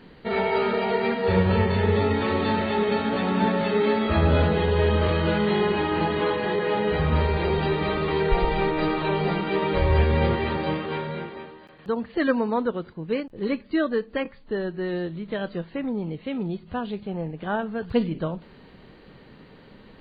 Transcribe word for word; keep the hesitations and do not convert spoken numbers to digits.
Donc c'est le moment de retrouver lecture de textes de littérature féminine et féministe par Jacqueline Elgrave, présidente.